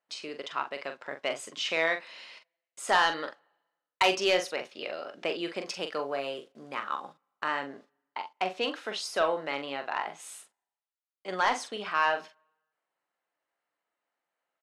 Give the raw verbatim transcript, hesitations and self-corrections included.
to the topic of purpose and share some ideas with you that you can take away now. Um, I think for so many of us, unless we have